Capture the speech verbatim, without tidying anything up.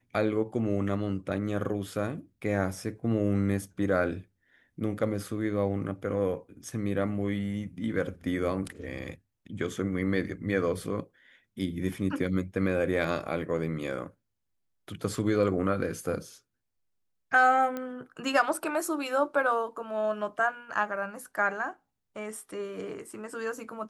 algo como una montaña rusa que hace como un espiral. Nunca me he subido a una, pero se mira muy divertido, aunque yo soy muy medio- miedoso y definitivamente me daría algo de miedo. ¿Tú te has subido a alguna de estas? Am, digamos que me he subido, pero como no tan a gran escala. Este, sí me he subido así como